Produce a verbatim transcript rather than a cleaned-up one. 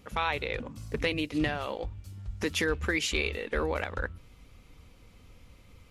if I do, that they need to know that you're appreciated or whatever.